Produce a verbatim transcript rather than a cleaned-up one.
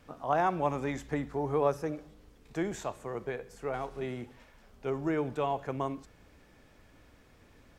I am one of these people who I think do suffer a bit throughout the, the real darker months.